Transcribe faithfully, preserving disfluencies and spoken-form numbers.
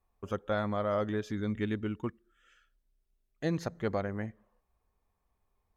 ہو سکتا ہے ہمارا اگلے سیزن کے لیے. بالکل ان سب کے بارے میں